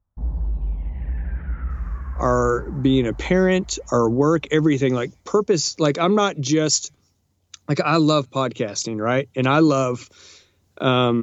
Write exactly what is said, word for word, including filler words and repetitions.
our being a parent, our work, everything, like purpose. Like I'm not just like, I love podcasting, right? And I love, um,